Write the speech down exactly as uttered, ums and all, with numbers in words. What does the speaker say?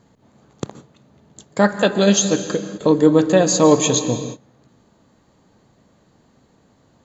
как ты относишься к лгбт сообществу